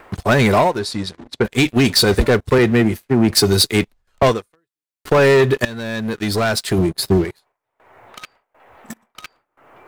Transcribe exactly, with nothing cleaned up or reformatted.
playing it all this season. It's been eight weeks. I think I've played maybe three weeks of this eight. Oh, the first played, and then these last two weeks, three weeks.